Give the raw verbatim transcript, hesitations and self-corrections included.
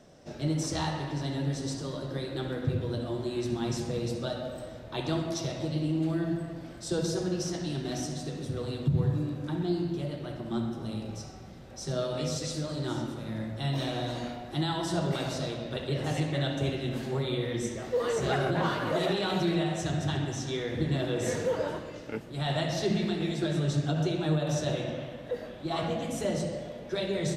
And it's sad because I know there's still a great number of people that only use MySpace, but I don't check it anymore. So if somebody sent me a message that was really important, I may get it like a month late. So it's just really not fair. And uh, and I also have a website, but it hasn't been updated in four years. So maybe I'll do that sometime this year, who knows. Yeah, that should be my New Year's resolution, update my website. Yeah, I think it says, Greg Ayers.